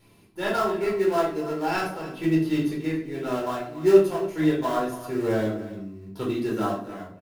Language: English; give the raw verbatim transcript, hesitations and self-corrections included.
Then I will give you like the, the last opportunity to give, you know, like your top three advice to um, to leaders out there.